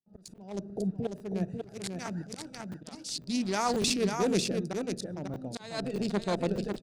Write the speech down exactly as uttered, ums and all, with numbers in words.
van alle complottingen die jouw shit willen en dan komen. Nou ja, dit is ook wel,